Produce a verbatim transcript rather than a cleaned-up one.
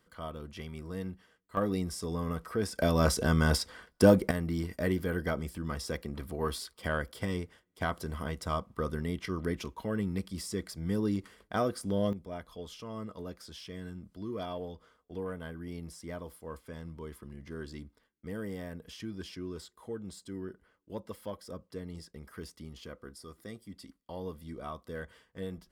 Mercado, Jamie Lynn, Carlene Salona, Chris L S M S, Doug Endy, Eddie Vedder got me through my second divorce, Kara K, Captain Hightop, Brother Nature, Rachel Corning, Nikki Six, Millie, Alex Long, Black Hole Sean, Alexis Shannon, Blue Owl, Laura and Irene, Seattle four Fanboy from New Jersey, Marianne, Shoe the Shoeless, Corden Stewart, What the Fuck's Up Denny's, and Christine Shepard. So thank you to all of you out there. And